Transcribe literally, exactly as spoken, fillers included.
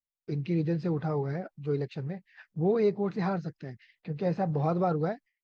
इनकी रीजन से उठा हुआ है जो इलेक्शन में, वो एक वोट से हार सकता है, क्योंकि ऐसा बहुत बार हुआ है